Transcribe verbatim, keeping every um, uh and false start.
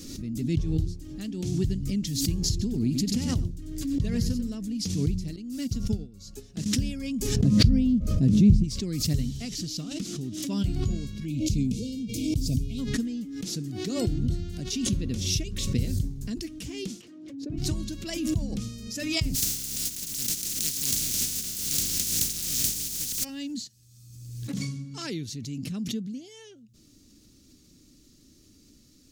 of individuals, and all with an interesting story to tell. There are some lovely storytelling metaphors, a clearing, a tree, a juicy storytelling exercise called five, four, three, two, one, some alchemy, some gold, a cheeky bit of Shakespeare, and a cake. So it's all to play for. So yes, Grimes, are you sitting comfortably?